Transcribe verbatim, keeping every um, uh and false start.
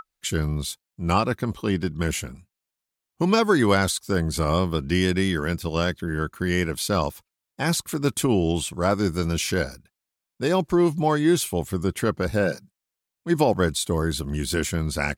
actions, not a completed mission. Whomever you ask things of, a deity, your intellect, or your creative self, ask for the tools rather than the shed. They'll prove more useful for the trip ahead. We've all read stories of musicians, actors,